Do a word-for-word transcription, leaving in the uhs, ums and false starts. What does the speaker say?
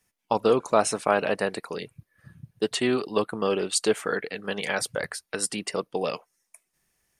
Although classified identically, the two locomotives differed in many aspects, as detailed below.